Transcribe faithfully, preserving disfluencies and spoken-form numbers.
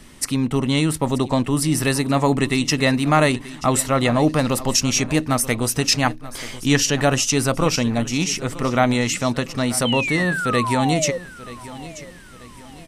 W turnieju z powodu kontuzji zrezygnował Brytyjczyk Andy Murray. Australian Open rozpocznie się piętnastego stycznia. I jeszcze garść zaproszeń na dziś w programie świątecznej soboty w regionie.